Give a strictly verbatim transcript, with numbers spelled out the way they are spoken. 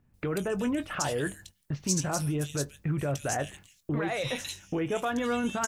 Go to bed when you're tired. It seems obvious, but who does that? Wake, right. Wake up on your own time